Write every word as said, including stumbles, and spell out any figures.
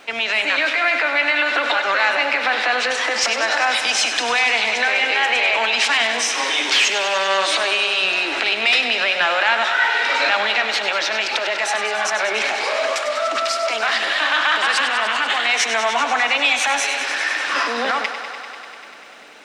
Que mi reina. Sí, yo que me conviene el otro cuando dicen que falta el respeto sí, en la casa. Y si tú eres no este, nadie. OnlyFans, yo soy Playmate, mi reina dorada. La única Miss Universo en la historia que ha salido en esa revista. Entonces si nos vamos a poner, si nos vamos a poner en esas, ¿no?